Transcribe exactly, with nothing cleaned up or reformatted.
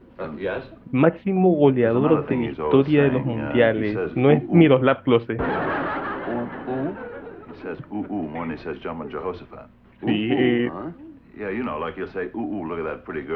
Máximo goleador de la historia de los mundiales. No es Miroslav Klose. Sí. Yeah, you know, like you'll say, ooh, ooh, look at that pretty girl.